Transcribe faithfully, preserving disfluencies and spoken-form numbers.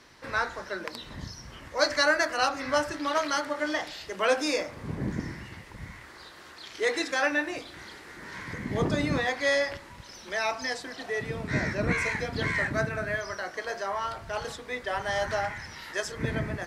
नाक पकड़ ले और इस कारण खराब इनवास्तित मानो नाक पकड़ ले कि बड़की है एक ही कारण है नहीं। वो तो यूँ है कि मैं आपने एसिडिटी दे रही हूँ, मैं हजारों संख्या में जब चमका दड़ा रहे बट अकेला जावा कल सुबह जान आया था जैसलमेर में मैंने